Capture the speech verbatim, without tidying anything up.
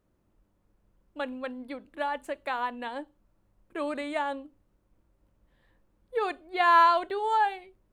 มันมันหยุดราชการนะรู้หรือยังหยุดยาวด้วย